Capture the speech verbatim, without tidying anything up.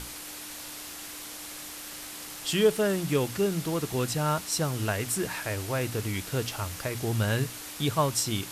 十月份有更多的国家向来自海外的旅客敞开国门，一号起